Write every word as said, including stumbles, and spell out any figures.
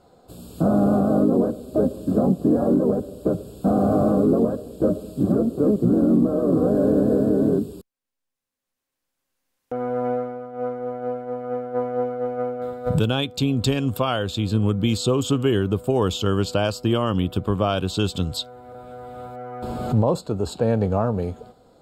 Alouette, gentille alouette, alouette, je te plumerai. The nineteen ten fire season would be so severe, the Forest Service asked the Army to provide assistance. Most of the Standing Army